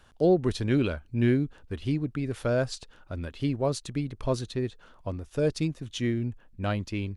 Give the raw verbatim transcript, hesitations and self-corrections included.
All Britannula knew that he would be the first, and that he was to be deposited on the thirteenth of June nineteen